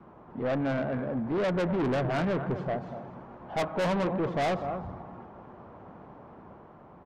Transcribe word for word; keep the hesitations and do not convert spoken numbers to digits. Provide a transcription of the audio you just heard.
لأن الدية بديلة عن القصاص، حقهم القصاص